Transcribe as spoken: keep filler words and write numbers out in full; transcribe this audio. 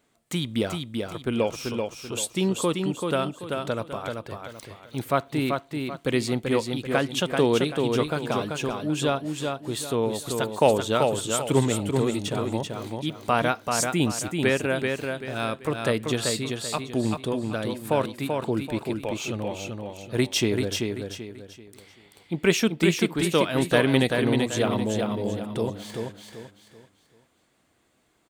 tibia, tibia proprio l'osso, l'osso, stinco, stinco tutta, tutta, tutta la parte. La parte. Infatti, Infatti, per esempio, per esempio i calciatori, chi gioca a calcio, calcio usa, usa questo, questa cosa, cosa strumento, strumento diciamo, diciamo, i parastinchi per, per uh, proteggersi, proteggersi appunto, appunto dai forti colpi, colpi che possono, possono ricevere. ricevere. ricevere. Impresciuttiti, questo è un termine che non usiamo molto.